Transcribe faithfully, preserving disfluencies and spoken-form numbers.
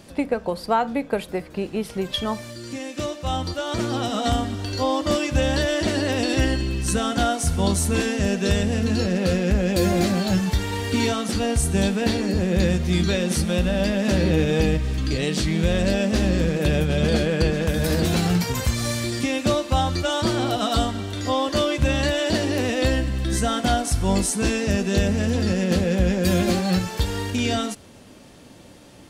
Ти како свадби, крштевки и слично. За нас последен, јас без тебе, ти без мене, ке живееме. Ке го памтам оној ден, за нас последен, јас